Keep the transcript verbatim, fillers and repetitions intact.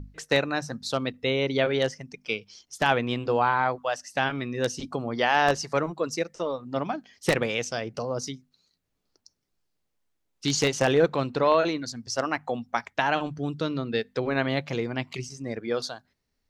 externa se empezó a meter, ya veías gente que estaba vendiendo aguas, que estaban vendiendo así como ya si fuera un concierto normal, cerveza y todo así. Sí, se salió de control y nos empezaron a compactar a un punto en donde tuve una amiga que le dio una crisis nerviosa.